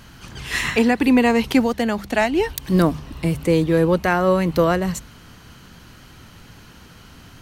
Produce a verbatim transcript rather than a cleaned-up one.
¿Es la primera vez que vota en Australia? No, este, yo he votado en todas las